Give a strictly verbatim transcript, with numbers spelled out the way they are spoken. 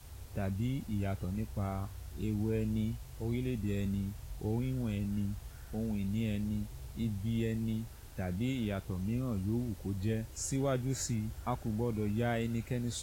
tàbí ìyàtọ̀ nípa ewu ẹni, orílẹ̀-èdè ẹni, oríwọ̀n ẹni, ohun ìní ẹni, ibi ẹni tàbí ìyàtọ̀ mìíràn yòówù kó jẹ́. Síwájú sí i, a kò gbọdọ̀ ya ẹnikẹ́ni